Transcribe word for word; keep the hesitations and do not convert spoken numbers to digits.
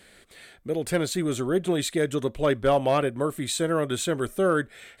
Middle Tennessee was originally scheduled to play Belmont at Murphy Center on December third.